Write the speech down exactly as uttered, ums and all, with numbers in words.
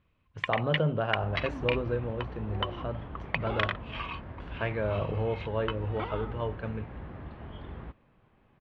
بس عامة بح- بحس برضه زي ما قلت إن لو حد بدأ في حاجة وهو صغير وهو حاببها وكمل